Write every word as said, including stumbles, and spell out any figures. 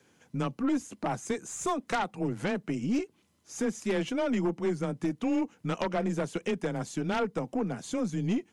Dans plus passé cent quatre-vingts pays, ce siège là il représente tout dans organisation internationale tant que Nations Unies,